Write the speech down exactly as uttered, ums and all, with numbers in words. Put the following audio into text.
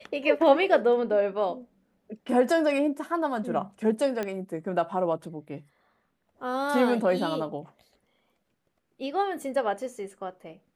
이게 범위가 너무 넓어. 결정적인 힌트 하나만 주라. 응. 결정적인 힌트. 그럼 나 바로 맞춰볼게. 아, 질문 더 이상 이... 안 하고. 이거면 진짜 맞출 수 있을 것 같아.